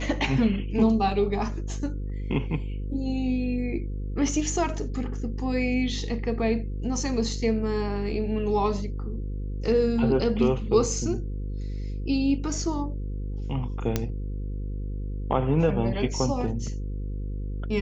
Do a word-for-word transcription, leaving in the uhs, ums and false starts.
não dar o gato. E... Mas tive sorte, porque depois acabei, não sei, o meu sistema imunológico uh, habituou-se e passou. Ok. Olha, ainda bem, fico contente.